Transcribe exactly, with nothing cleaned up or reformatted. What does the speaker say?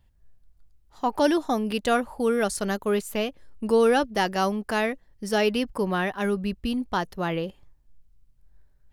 সকলো সংগীতৰ সুৰ ৰচনা কৰিছে গৌৰৱ দাগাওংকাৰ, জয়দেৱ কুমাৰ আৰু বিপিন পাটৱাৰে।